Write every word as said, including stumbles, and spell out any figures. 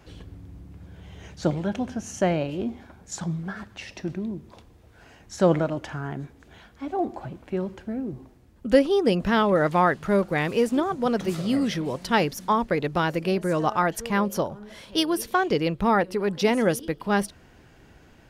So little to say, so much to do. So little time, I don't quite feel through. The Healing Power of Art program is not one of the usual types operated by the Gabriola Arts Council. It was funded in part through a generous bequest